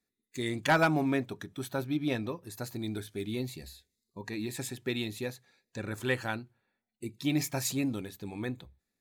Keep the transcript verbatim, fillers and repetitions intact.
que en cada momento que tú estás viviendo, estás teniendo experiencias, ¿ok? Y esas experiencias te reflejan eh, quién estás siendo en este momento.